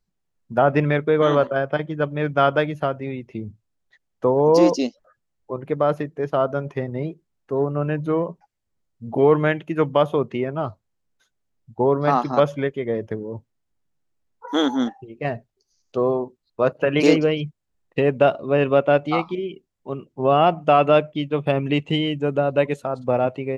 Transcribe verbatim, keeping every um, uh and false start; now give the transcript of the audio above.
दादी ने मेरे को एक बार हाँ। बताया था कि जब मेरे दादा की शादी हुई थी तो जी जी। उनके पास इतने साधन थे नहीं। तो उन्होंने जो गवर्नमेंट की जो बस होती है ना, गवर्नमेंट हाँ की हाँ। बस लेके गए थे वो। हम्म हम्म। ठीक है। तो बस चली गई ठीक। भाई। फिर दा, वह बताती है हाँ। कि उन वहाँ दादा की जो फैमिली थी, जो दादा के साथ बाराती गए